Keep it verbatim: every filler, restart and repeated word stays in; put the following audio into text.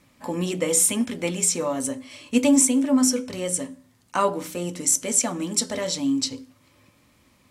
A comida é sempre deliciosa e tem sempre uma surpresa, algo feito especialmente para a gente.